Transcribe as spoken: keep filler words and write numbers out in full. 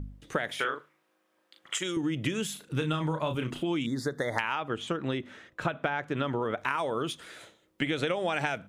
pressure to reduce the number of employees that they have, or certainly cut back the number of hours, because they don't want to have